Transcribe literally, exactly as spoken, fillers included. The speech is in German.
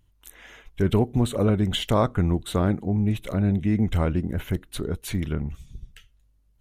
Der Druck muss allerdings stark genug sein, um nicht einen gegenteiligen Effekt zu erzielen.